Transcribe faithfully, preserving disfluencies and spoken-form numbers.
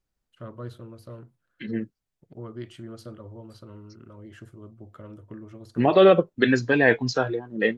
شبه بايثون مثلا، مهم. وبي اتش بي مثلا لو هو مثلا ناوي يشوف الويب والكلام ده كله، جافا سكريبت. الموضوع ده بالنسبه لي هيكون سهل يعني، لان